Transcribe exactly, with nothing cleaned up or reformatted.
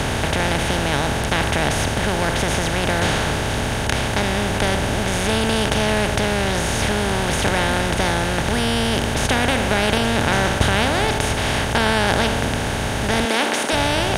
actor and a female actress who works as his reader. And the zany characters who surround them. We started writing our pilot, uh, like, the next day